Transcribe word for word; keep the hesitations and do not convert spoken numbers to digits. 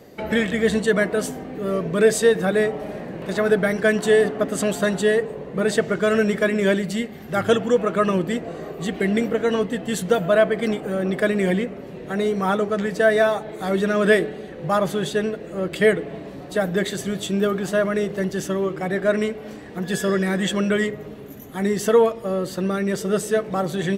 Pre लिटिगेशनचे matters बरेचसे झाले, त्याच्यामध्ये बँकांचे पतसंस्थांचे बरेचसे प्रकरणं निकाली निघाली, जी दाखलपूर्व प्रकरणं होती, जी पेंडिंग प्रकरणं होती तीसुद्धा बऱ्यापैकी नि निकाली निघाली। आणि महालोकादलीच्या या आयोजनामध्ये बार असोसिएशन खेडचे अध्यक्ष श्रीयुत शिंदे वकील साहेब आणि त्यांचे सर्व कार्यकारिणी, आमची सर्व न्यायाधीश मंडळी आणि सर्व सन्माननीय सदस्य बार असोसिएशन